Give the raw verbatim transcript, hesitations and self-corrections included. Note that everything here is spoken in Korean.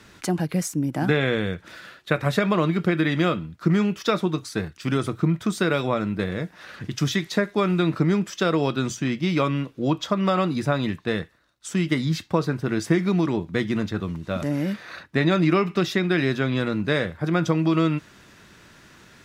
입장 밝혔습니다. 네. 자, 다시 한번 언급해드리면 금융투자소득세, 줄여서 금투세라고 하는데 이 주식, 채권 등 금융투자로 얻은 수익이 연 오천만 원 이상일 때 수익의 이십 퍼센트를 세금으로 매기는 제도입니다. 네. 내년 일월부터 시행될 예정이었는데 하지만 정부는